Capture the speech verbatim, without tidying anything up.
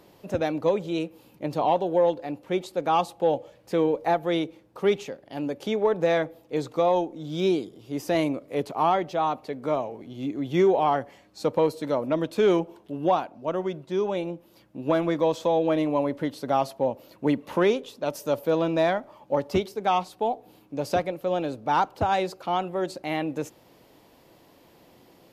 to them, "Go ye into all the world and preach the gospel to every creature." And the key word there is "go ye." He's saying it's our job to go. You, you are supposed to go. Number two, what? What are we doing when we go soul winning, when we preach the gospel? We preach, that's the fill in there, or teach the gospel. The second fill in is baptize converts and disciples.